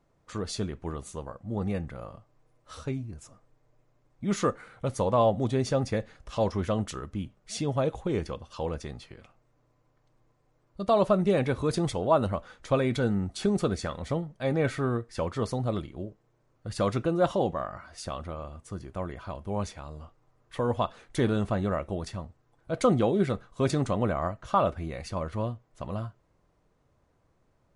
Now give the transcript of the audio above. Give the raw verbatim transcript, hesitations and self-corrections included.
知道心里不是滋味，默念着黑字。于是走到募捐箱前，掏出一张纸币，心怀愧疚的投了进去了。那到了饭店，这何清手腕子上传来一阵清脆的响声，哎，那是小智送他的礼物。小智跟在后边，想着自己兜里还有多少钱了。说实话，这顿饭有点够呛。正犹豫着，何清转过脸看了他一眼，笑着说：“怎么了？”